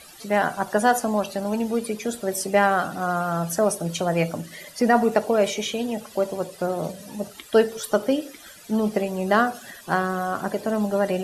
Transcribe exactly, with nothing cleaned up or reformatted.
Себя отказаться можете, но вы не будете чувствовать себя э, целостным человеком. Всегда будет такое ощущение какой-то вот, э, вот той пустоты внутренней, да, э, о которой мы говорили.